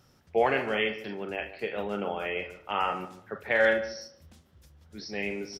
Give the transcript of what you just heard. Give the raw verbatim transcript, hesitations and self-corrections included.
born and raised in Winnetka, Illinois. Um, her parents, whose names